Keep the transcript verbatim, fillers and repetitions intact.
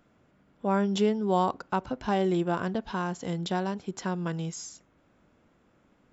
Waringin Walk Upper Paya Lebar Underpass and Jalan Hitam Manis